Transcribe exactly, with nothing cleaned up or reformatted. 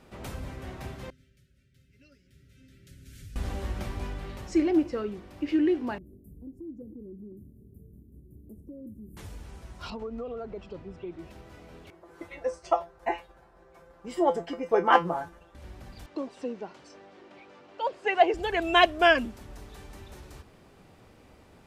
See, let me tell you, if you leave my I'm still jumping on him. I've told you. I will no longer get rid of this baby. Stop! Eh? You still want to keep it for a madman? Don't say that. Don't say that, he's not a madman!